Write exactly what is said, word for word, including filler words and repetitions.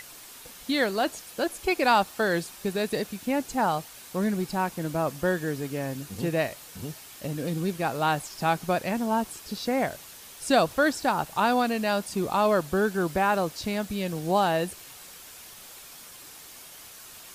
Here, let's let's kick it off first, because as if you can't tell, we're going to be talking about burgers again mm-hmm. today. Mm-hmm. And, and we've got lots to talk about and lots to share. So first off, I want to announce who our burger battle champion was.